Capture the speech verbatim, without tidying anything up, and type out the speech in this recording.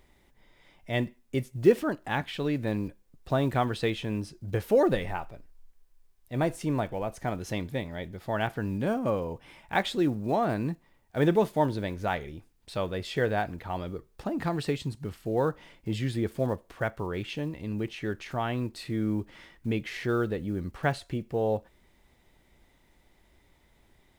And it's different actually than playing conversations before they happen. It might seem like, well, that's kind of the same thing, right? Before and after. No, actually one, I mean, they're both forms of anxiety. So they share that in common, but playing conversations before is usually a form of preparation in which you're trying to make sure that you impress people.